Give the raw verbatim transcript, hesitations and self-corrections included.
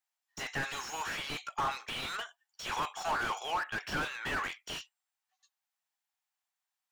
C'est à nouveau Philip Arngrim qui reprend le rôle de John Merrick.